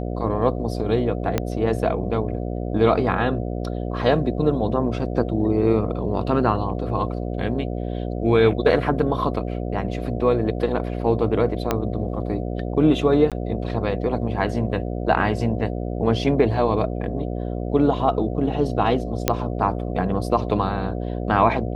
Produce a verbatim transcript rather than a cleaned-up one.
قرارات مصيرية بتاعت سياسة أو دولة لرأي عام، أحيانا بيكون الموضوع مشتت و- ومعتمد على العاطفة أكتر، فاهمني؟ و- وده إلى حد ما خطر. يعني شوف الدول اللي بتغرق في الفوضى دلوقتي بسبب الديمقراطية، كل شوية انتخابات يقول لك مش عايزين ده، لا عايزين ده، وماشيين بالهوا بقى، فاهمني؟ كل ح... وكل حزب عايز مصلحة بتاعته، يعني مصلحته مع مع واحد